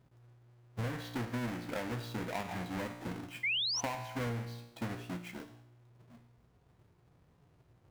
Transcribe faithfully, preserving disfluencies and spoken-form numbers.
Most of these are listed on his webpage, Crossroads to the Future.